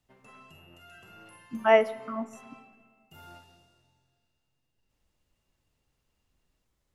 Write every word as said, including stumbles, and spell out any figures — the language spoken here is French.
Ouais, je pense.